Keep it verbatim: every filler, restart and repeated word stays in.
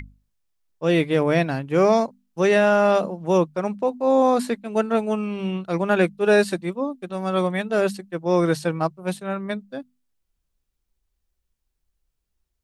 Oye, qué buena. Yo voy a, voy a buscar un poco si es que encuentro algún, alguna lectura de ese tipo que tú me recomiendas, a ver si es que puedo crecer más profesionalmente.